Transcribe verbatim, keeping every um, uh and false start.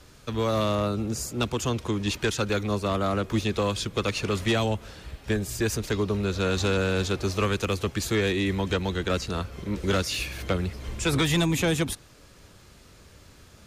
To była na początku gdzieś pierwsza diagnoza, ale, ale później to szybko tak się rozwijało, więc jestem z tego dumny, że, że, że to zdrowie teraz dopisuję i mogę, mogę grać, na, grać w pełni. Przez godzinę musiałeś obs-